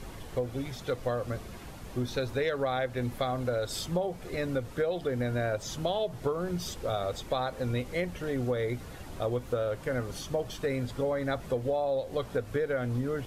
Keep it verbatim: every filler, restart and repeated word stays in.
Police Department, who says they arrived and found uh, smoke in the building and a small burn uh, spot in the entryway uh, with the kind of smoke stains going up the wall. It looked a bit unusual.